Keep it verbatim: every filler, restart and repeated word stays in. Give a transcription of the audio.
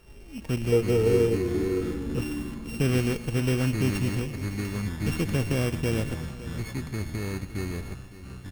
Relevant कोई चीज़ है, इसे कैसे ऐड किया जाता है?